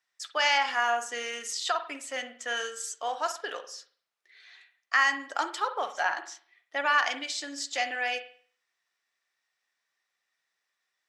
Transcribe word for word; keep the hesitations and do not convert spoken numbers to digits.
warehouses, shopping centres or hospitals. And on top of that, there are emissions generated